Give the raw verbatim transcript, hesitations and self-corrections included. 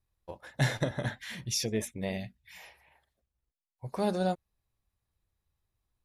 一緒ですね。僕はドラ